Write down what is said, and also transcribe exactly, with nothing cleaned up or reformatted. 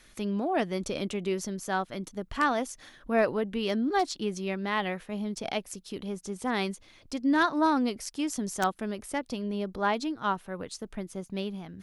nothing more than to introduce himself into the palace, where it would be a much easier matter for him to execute his designs, did not long excuse himself from accepting the obliging offer which the princess made him.